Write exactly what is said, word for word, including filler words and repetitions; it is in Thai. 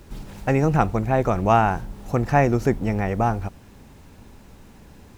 อันนี้ต้องถามคนไข้ก่อนว่าคนไข้รู้สึกยังไงบ้างครับ